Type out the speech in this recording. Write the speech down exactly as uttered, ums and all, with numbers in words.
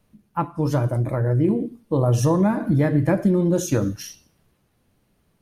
Ha posat en regadiu la zona i ha evitat inundacions.